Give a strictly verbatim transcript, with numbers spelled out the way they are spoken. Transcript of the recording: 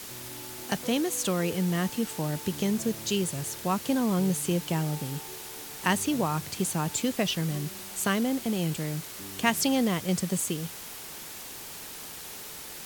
A famous story in Matthew four begins with Jesus walking along the Sea of Galilee. As he walked, he saw two fishermen, Simon and Andrew, casting a net into the sea.